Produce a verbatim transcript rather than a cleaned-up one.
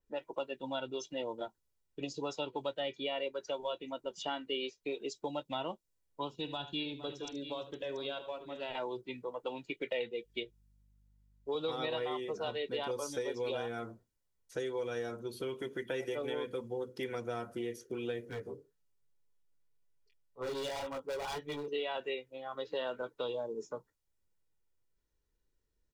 मेरे को पता है तुम्हारा दोस्त नहीं होगा। प्रिंसिपल सर को बताया कि यार ये बच्चा बहुत ही मतलब शांत है, इसके इसको मत मारो। और फिर बाकी बच्चों की बहुत पिटाई हुई यार, बहुत मजा आया उस दिन तो, मतलब उनकी पिटाई देख के। वो लोग हाँ मेरा नाम भाई, फंसा रहे थे आपने यहाँ तो पर, मैं सही बच बोला गया। यार। सही बोला यार, दूसरों की पिटाई मतलब देखने वो, में तो बहुत ही मजा आती है स्कूल लाइफ में तो। वही यार, मतलब आज भी मुझे याद है, मैं हमेशा याद रखता हूँ यार ये सब।